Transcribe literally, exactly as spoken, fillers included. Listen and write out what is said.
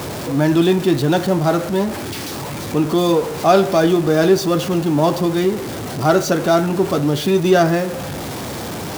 Mandolin के जनक हैं भारत में। उनको अल्प आयु बयालीस वर्ष में उनकी मौत हो गई। भारत सरकार ने उनको पद्मश्री दिया है।